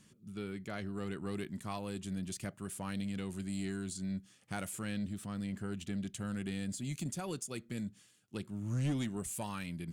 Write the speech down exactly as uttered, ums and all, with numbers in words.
the guy who wrote it wrote it in college and then just kept refining it over the years and had a friend who finally encouraged him to turn it in. So you can tell it's like been like really refined and